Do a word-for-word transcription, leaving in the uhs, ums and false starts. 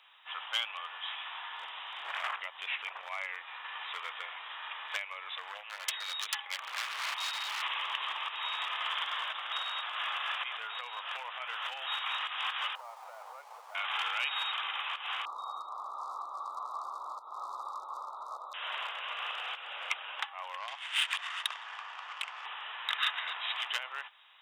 for fan motors. I've got this thing wired so that the fan motors are rolling. I turn the disconnect. See, there's over four hundred volts across that run capacitor, right? Power off. Screwdriver.